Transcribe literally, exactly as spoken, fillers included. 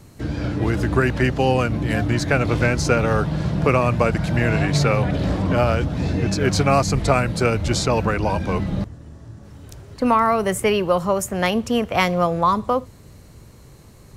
With the great people and, and these kind of events that are put on by the community. So uh, it's, it's an awesome time to just celebrate Lompoc. Tomorrow, the city will host the nineteenth annual Lompoc